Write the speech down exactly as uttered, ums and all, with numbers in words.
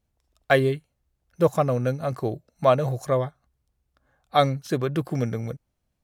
आयै, दखानाव नों आंखौ मानो हख्रावा? आं जोबोद दुखु मोनदोंमोन।